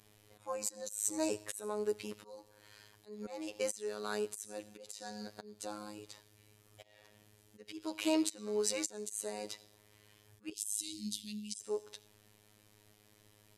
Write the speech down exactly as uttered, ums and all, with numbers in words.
poisonous snakes among the people, and many Israelites were bitten and died. The people came to Moses and said, "We sinned when we spoke